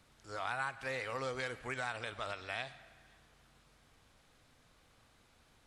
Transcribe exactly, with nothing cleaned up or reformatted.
வரலாற்றிலே எவ்வளவு பேர் கூடினார்கள் என்பதல்ல,